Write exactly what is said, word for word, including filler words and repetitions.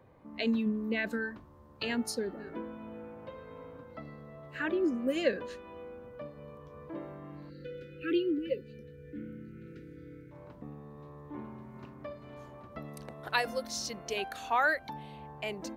and you never answer them? How do you live? How do you live? I've looked to Descartes and